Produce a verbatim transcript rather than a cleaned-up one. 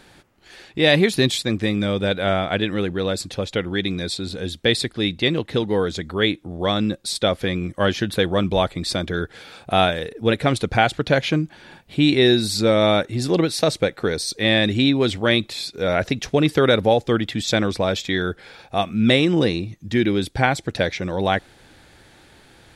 Yeah, here's the interesting thing, though, that uh, I didn't really realize until I started reading this, is, is basically Daniel Kilgore is a great run stuffing, or I should say run blocking center. Uh, when it comes to pass protection, he is uh, he's a little bit suspect, Chris, and he was ranked, uh, I think, twenty-third out of all thirty-two centers last year, uh, mainly due to his pass protection or lack